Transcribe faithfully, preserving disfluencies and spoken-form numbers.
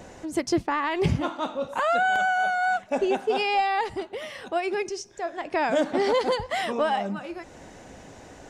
I'm such a fan. Oh, oh, he's here. What are you going to... Sh- don't let go. what, what are you going